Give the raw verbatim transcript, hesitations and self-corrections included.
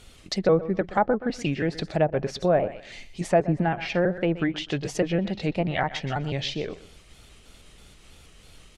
to go through the proper procedures to put up a display. He says he's not sure if they've reached a decision to take any action on the issue.